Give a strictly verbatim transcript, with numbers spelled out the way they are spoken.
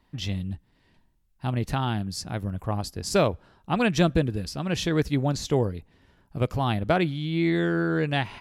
Jin, how many times I've run across this. So I'm going to jump into this. I'm going to share with you one story of a client about a year and a